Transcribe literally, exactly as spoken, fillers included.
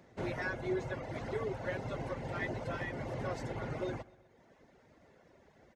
We have used them. We do rent them from time to time if a customer really